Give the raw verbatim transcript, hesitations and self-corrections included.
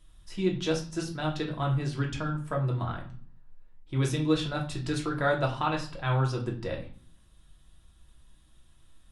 He had just dismounted on his return from the mine. He was English enough to disregard the hottest hours of the day.